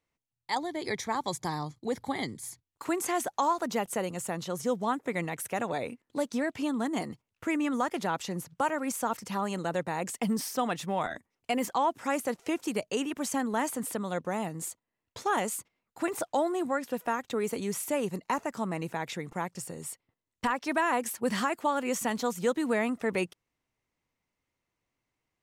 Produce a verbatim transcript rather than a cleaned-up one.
Elevate your travel style with Quince. Quince has all the jet-setting essentials you'll want for your next getaway, like European linen, premium luggage options, buttery soft Italian leather bags, and so much more. And is all priced at fifty to eighty percent less than similar brands. Plus, Quince only works with factories that use safe and ethical manufacturing practices. Pack your bags with high-quality essentials you'll be wearing for vacation.